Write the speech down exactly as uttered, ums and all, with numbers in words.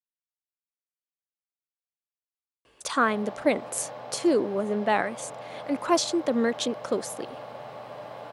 Time the prince, too, was embarrassed, and questioned the merchant closely.